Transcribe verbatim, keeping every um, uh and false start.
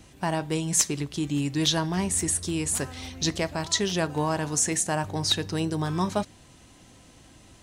Parabéns, filho querido, e jamais se esqueça de que a partir de agora você estará constituindo uma nova